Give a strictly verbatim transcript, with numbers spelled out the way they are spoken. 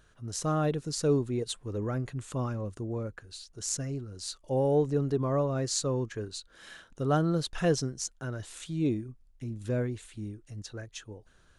On the side of the Soviets were the rank and file of the workers, the sailors, all the undemoralized soldiers, the landless peasants, and a few, a very few, intellectuals.